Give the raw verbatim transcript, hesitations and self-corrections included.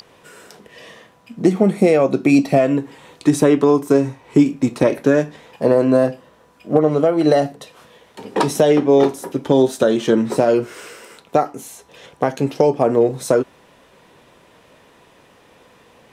This one here, the B ten, disables the heat detector, and then the one on the very left disables the pull station. So that's my control panel. So